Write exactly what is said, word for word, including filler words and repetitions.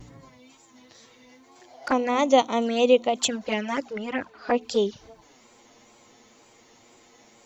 Канада, Америка, чемпионат мира, хоккей.